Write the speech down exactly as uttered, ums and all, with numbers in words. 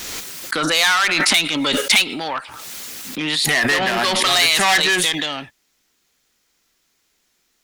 Because they already tanking, but tank more. You just yeah, don't done. go for uh, last the Chargers, place, they're done.